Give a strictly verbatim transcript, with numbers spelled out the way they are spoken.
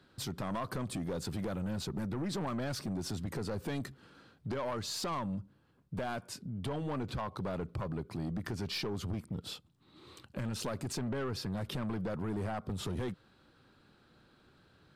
answer, Tom. I'll come to you guys if you got an answer. Man, the reason why I'm asking this is because I think there are some that don't want to talk about it publicly because it shows weakness. And it's like, it's embarrassing. I can't believe that really happened. So, hey,